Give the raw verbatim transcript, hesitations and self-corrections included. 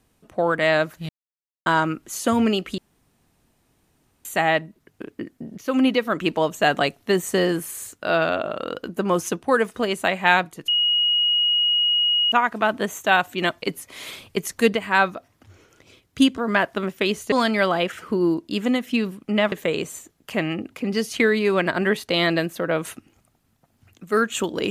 supportive. Yeah. Um, so many people said, so many different people have said, like, this is uh, the most supportive place I have to talk about this stuff. You know, it's it's good to have people met them face to in your life who, even if you've never faced, can can just hear you and understand and sort of virtually